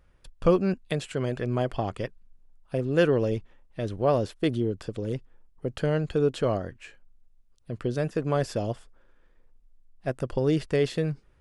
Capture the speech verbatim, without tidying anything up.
Potent instrument in my pocket, I literally, as well as figuratively, returned to the charge, and presented myself at the police station